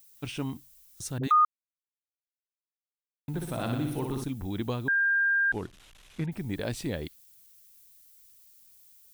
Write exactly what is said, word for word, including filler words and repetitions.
വർഷം എന്റെ ഫാമിലി ഫോട്ടോസിൽ ഭൂരിഭാഗം ഇപ്പോൾ എനിക്ക് നിരാശയായി.